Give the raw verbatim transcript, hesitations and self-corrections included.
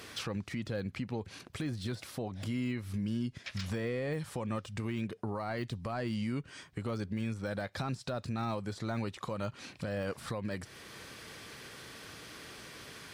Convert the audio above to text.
from Twitter, and people, please just forgive me there for not doing right by you, because it means that I can't start now this language corner uh, from ex-